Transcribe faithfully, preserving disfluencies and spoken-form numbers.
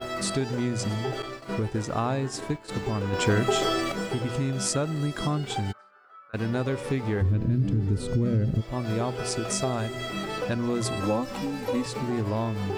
stood musing, with his eyes fixed upon the church, he became suddenly conscious that another figure had entered the square upon the opposite side, and was walking hastily along